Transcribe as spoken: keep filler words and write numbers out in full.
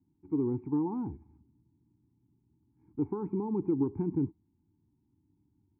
for the rest of our lives. The first moments of repentance